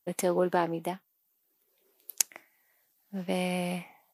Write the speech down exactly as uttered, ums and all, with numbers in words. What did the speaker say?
תרגול בעמידה. ו...